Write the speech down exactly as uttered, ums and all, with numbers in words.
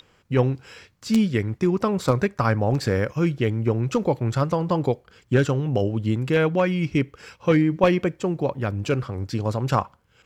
用枝形吊燈上的大蟒蛇去形容中國共產黨當局以一種無言嘅威脅去威逼中國人進行自我審查。